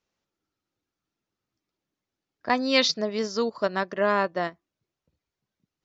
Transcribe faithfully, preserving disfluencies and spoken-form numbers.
конечно везуха награда